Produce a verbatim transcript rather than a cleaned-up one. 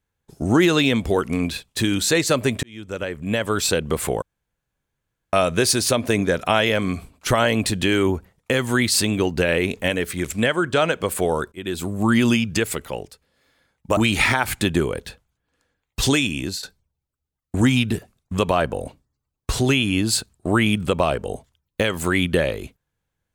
really important to say something to you that I've never said before. Uh, this is something that I am trying to do every single day. And if you've never done it before, it is really difficult. But we have to do it. Please read the Bible. Please read the Bible every day.